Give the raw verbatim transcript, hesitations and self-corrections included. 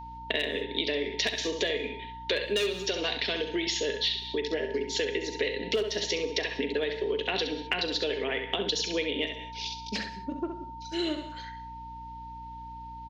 uh, you know, Taxol don't. But no one's done that kind of research with rare breeds, so it is a bit. Blood testing would definitely be the way forward. Adam, Adam's got it right. I'm just winging it.